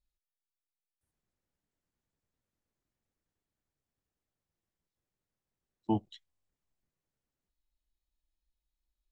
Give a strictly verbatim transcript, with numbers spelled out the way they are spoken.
مظبوط.